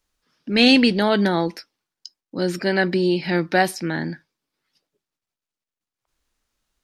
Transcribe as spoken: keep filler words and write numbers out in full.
Maybe Donald was gonna be her best man.